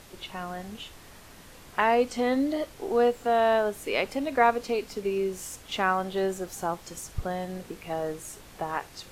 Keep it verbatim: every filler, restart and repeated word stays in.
the challenge. I tend with, uh, let's see, I tend to gravitate to these challenges of self-discipline because that